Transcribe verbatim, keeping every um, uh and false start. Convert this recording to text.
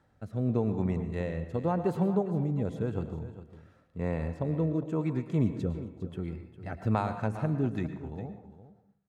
성동구민. 예, 저도 한때 성동구민이었어요. 저도. 예, 성동구 쪽이 느낌 있죠. 그쪽에 야트막한 산들도 있고.